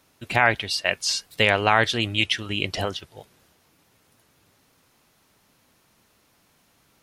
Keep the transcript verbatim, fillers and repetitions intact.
In character sets, they are largely mutually intelligible.